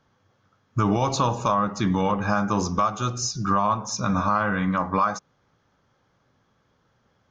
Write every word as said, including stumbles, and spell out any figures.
The Water Authority Board handles budgets, grants and hiring of licensed